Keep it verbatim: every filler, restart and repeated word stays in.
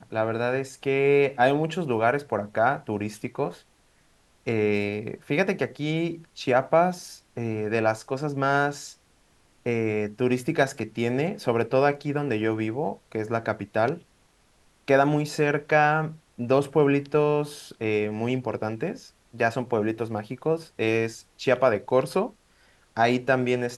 La verdad es que hay muchos lugares por acá turísticos. Eh, fíjate que aquí Chiapas, eh, de las cosas más eh, turísticas que tiene, sobre todo aquí donde yo vivo, que es la capital, queda muy cerca dos pueblitos eh, muy importantes, ya son pueblitos mágicos, es Chiapa de Corzo, ahí también